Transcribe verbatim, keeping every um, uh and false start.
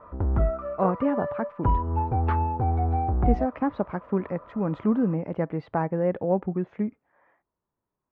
Og det har været pragtfuldt. Det er så knap så pragtfuldt, at turen sluttede med, at jeg blev sparket af et overbooket fly.